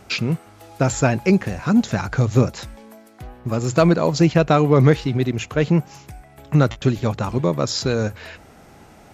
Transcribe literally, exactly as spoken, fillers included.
dass sein Enkel Handwerker wird. Was es damit auf sich hat, darüber möchte ich mit ihm sprechen. Und natürlich auch darüber, was äh,